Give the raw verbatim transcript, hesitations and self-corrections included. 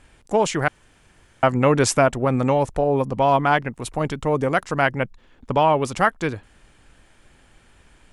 Of course, you have noticed that when the north pole of the bar magnet was pointed toward the electromagnet, the bar was attracted.